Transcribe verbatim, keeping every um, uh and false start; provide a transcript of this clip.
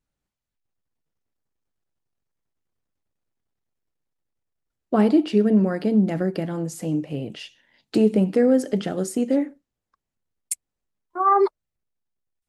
Why did Drew and Morgan never get on the same page? Do you think there was a jealousy there? Um,